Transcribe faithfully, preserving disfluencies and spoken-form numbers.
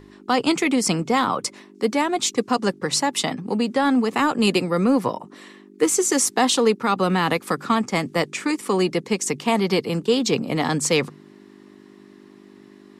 By introducing doubt, the damage to public perception will be done without needing removal. This is especially problematic for content that truthfully depicts a candidate engaging in unsavory